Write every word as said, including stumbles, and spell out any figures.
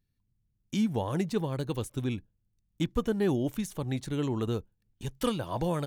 ഈ വാണിജ്യ വാടക വസ്തുവിൽ ഇപ്പത്തന്നെ ഓഫീസ് ഫർണിച്ചറുകൾ ഉള്ളത് എത്ര ലാഭമാണ്!